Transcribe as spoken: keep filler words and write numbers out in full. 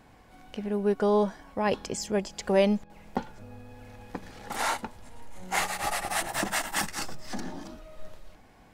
Give it a wiggle. Right, it's ready to go in.